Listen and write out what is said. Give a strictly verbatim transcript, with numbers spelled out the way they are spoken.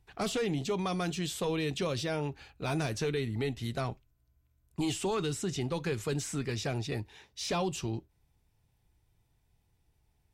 啊，所以你就慢慢去收敛，就好像蓝海策略里面提到，你所有的事情都可以分四个象限：消除、